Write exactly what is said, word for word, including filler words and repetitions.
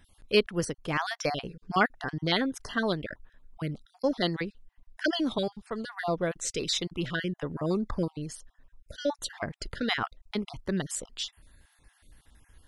It was a gala day marked on Nan's calendar when Uncle Henry, coming home from the railroad station behind the roan ponies, called to her to come out and get the message.